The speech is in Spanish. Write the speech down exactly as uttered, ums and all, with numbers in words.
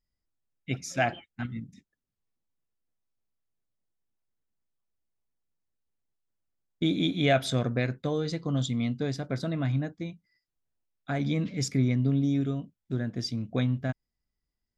Exactamente. Y, y, y absorber todo ese conocimiento de esa persona. Imagínate alguien escribiendo un libro durante cincuenta